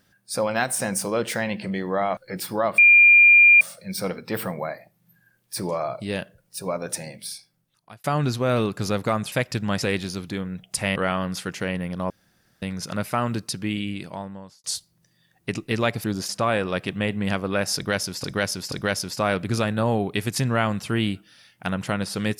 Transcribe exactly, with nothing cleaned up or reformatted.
So in that sense, although training can be rough, it's rough in sort of a different way to uh yeah to other teams. I found as well, because I've gone affected my stages of doing ten rounds for training and all things, and I found it to be almost it it like through the style, like it made me have a less aggressive aggressive aggressive style, because I know if it's in round three and I'm trying to submit